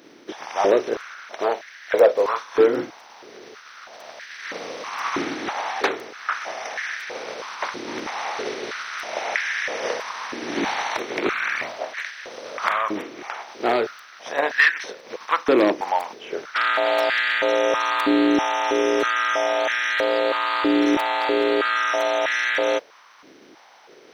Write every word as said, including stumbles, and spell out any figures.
No, put the off a moment, sure.